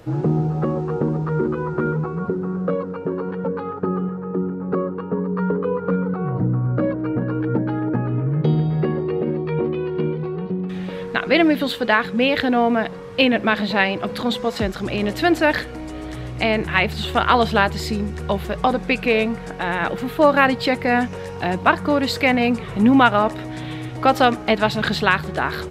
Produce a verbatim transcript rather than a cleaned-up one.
Nou, Willem heeft ons vandaag meegenomen in het magazijn op Transportcentrum eenentwintig. En hij heeft ons van alles laten zien over orderpicking, uh, over voorraden checken, uh, barcode scanning, noem maar op. Kortom, het was een geslaagde dag.